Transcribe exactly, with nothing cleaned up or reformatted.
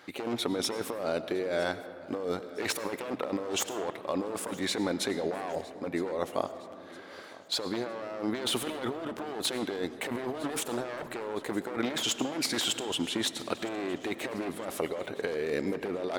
Igen, som jeg sagde før, at det er noget ekstravagant og noget stort, og noget folk de simpelthen tænker, wow, når de går derfra. Så vi har, vi har selvfølgelig lagt hovedet i blodet og tænkt, kan vi overhovedet løfte den her opgave, kan vi gøre det lige så mindst lige så stort som sidst, og det, det kan vi i hvert fald godt øh, med det, der er